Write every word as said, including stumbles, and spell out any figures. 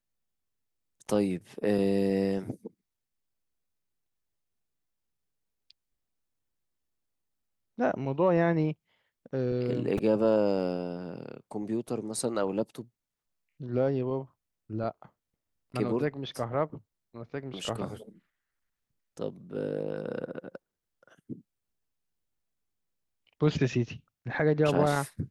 طيب آه... لا الموضوع يعني آه الإجابة كمبيوتر مثلا أو لابتوب؟ لا يا بابا، لا. ما انا قلت كيبورد؟ لك مش كهربا، انا قلت لك مش مش كهربا. كهرباء. طب آه... بص يا سيدي، الحاجة دي مش عبارة عارف.